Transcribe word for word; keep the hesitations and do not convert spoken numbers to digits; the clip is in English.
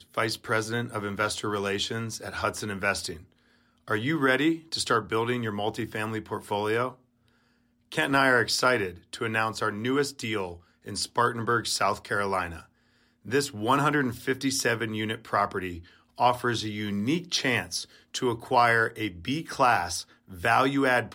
Vice President of Investor Relations at Hudson Investing. Are you ready to start building your multifamily portfolio? Kent and I are excited to announce our newest deal in Spartanburg, South Carolina. This one hundred fifty-seven unit property offers a unique chance to acquire a B-class value-add